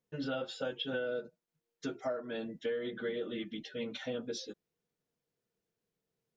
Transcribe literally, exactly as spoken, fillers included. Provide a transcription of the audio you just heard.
of such a department vary greatly between campuses.